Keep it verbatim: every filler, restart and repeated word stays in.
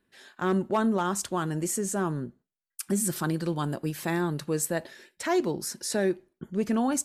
Um, one last one, and this is um, this is a funny little one that we found, was that tables. So we can always